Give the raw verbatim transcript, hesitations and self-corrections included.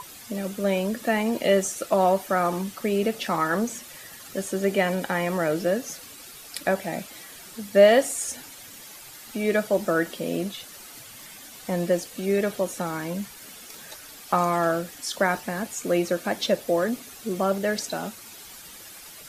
you know, bling thing is all from Creative Charms. This is, again, I Am Roses. Okay, this beautiful bird cage and this beautiful sign are Scrap Mats, laser cut chipboard. Love their stuff.